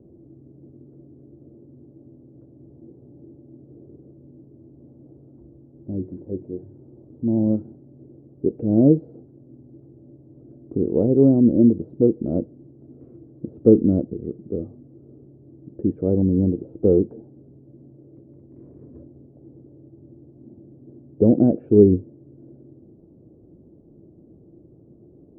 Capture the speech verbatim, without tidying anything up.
Now you can take your smaller zip ties, put it right around the end of the spoke nut. The spoke nut is the piece right on the end of the spoke. Don't actually